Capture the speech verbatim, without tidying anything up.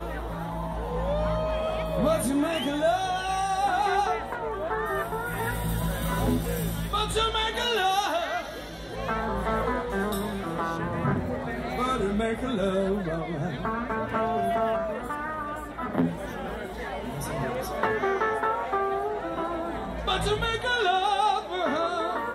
But you make love, but you make love, but you make love, alright. But you make love.